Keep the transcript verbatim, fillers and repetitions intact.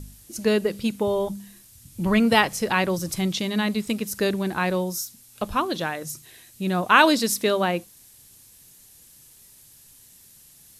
It's good that people bring that to idols' attention. And I do think it's good when idols apologize. You know, I always just feel like